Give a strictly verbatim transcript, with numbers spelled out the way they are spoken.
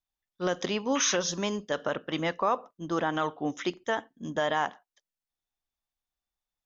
La tribu s'esmenta per primer cop durant el conflicte d'Herat.